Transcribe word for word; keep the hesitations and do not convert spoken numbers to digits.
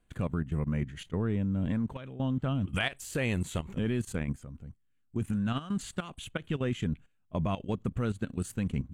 coverage of a major story in uh, in quite a long time. That's saying something. It is saying something. With nonstop speculation about what the president was thinking.